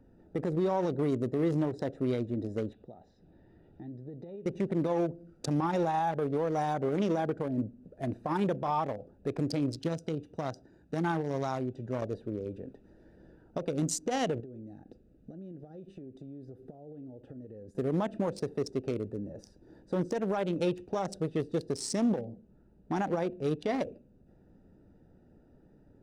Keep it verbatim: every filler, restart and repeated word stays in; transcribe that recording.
because we all agree that there is no such reagent as H plus. And the day that you can go to my lab or your lab or any laboratory and, and find a bottle that contains just H plus, then I will allow you to draw this reagent. Okay, instead of doing that, let me invite you to use the following alternatives that are much more sophisticated than this. So instead of writing H plus, which is just a symbol, why not write H A?